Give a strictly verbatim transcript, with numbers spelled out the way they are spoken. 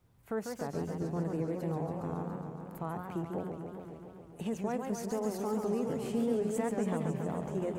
First study, he was one of the original uh, five people. His wife was still a strong believer. She knew exactly how he felt. He had